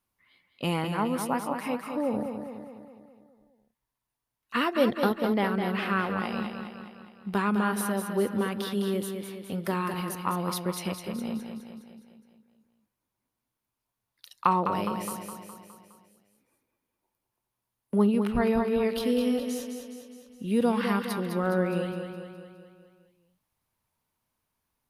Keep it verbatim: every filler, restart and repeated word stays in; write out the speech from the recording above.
And I was like, okay, cool. I've been up and down that highway by myself with my kids, and God has always protected me. Always. When you pray over your kids, you don't have to worry